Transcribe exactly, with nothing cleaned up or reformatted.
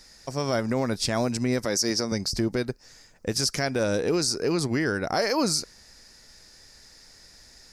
off of. I have no one to challenge me if I say something stupid. It's just kind of, it was, it was weird. I, it was...